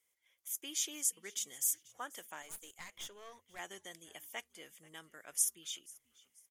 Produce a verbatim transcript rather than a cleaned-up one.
Species richness quantifies the actual rather than the effective number of species.